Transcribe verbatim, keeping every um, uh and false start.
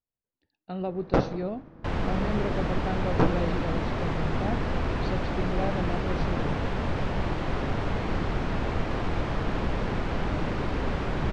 En la votació, el membre que pertany al Col·legi de l'Expedientat s'abstindrà de no presidir.